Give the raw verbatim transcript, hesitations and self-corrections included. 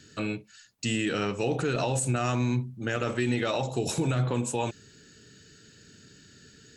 die äh, Vocal-Aufnahmen mehr oder weniger auch Corona-konform.